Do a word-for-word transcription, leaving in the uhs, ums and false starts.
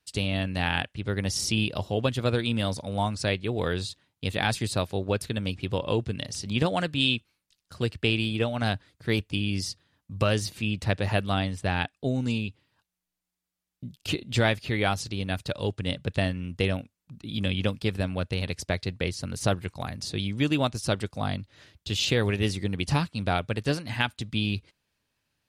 understand that people are going to see a whole bunch of other emails alongside yours. You have to ask yourself, well, what's going to make people open this? And you don't want to be clickbaity. You don't want to create these BuzzFeed type of headlines that only c- drive curiosity enough to open it, but then they don't, you know, you don't give them what they had expected based on the subject line. So you really want the subject line to share what it is you're going to be talking about, but it doesn't have to be